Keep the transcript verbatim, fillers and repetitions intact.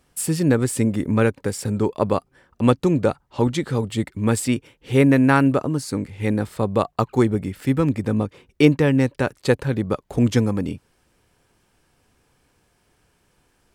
ꯁꯤꯖꯤꯟꯅꯕꯁꯤꯡꯒꯤ ꯃꯔꯛꯇ ꯁꯟꯗꯣꯛꯑꯕ ꯃꯇꯨꯡꯗ ꯍꯧꯖꯤꯛ ꯍꯧꯖꯤꯛ ꯃꯁꯤ ꯍꯦꯟꯅ ꯅꯥꯟꯕ ꯑꯃꯁꯨꯡ ꯍꯦꯟꯅ ꯐꯕ ꯑꯀꯣꯏꯕꯒꯤ ꯐꯤꯕꯝꯒꯤꯗꯃꯛ ꯏꯟꯇꯔꯅꯦꯠꯇ ꯆꯠꯊꯔꯤꯕ ꯈꯣꯡꯖꯪ ꯑꯃꯅꯤ꯫